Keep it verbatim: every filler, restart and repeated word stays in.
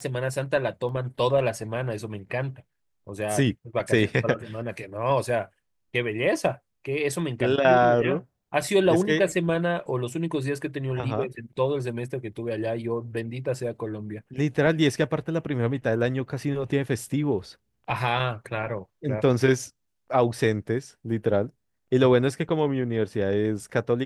Semana Santa la toman toda la semana, eso me encanta. O sea, Sí, sí, vacaciones toda la semana, que no, o sea, qué belleza, que eso me encantó ir allá. claro. Ha sido la Es única que, semana o los únicos días que he tenido ajá. libres en todo el semestre que tuve allá. Y yo, bendita sea Colombia. Literal, y es que aparte la primera mitad del año casi no tiene festivos. Ajá, claro, claro. Entonces, ausentes, literal. Y lo bueno es que como mi universidad es católica,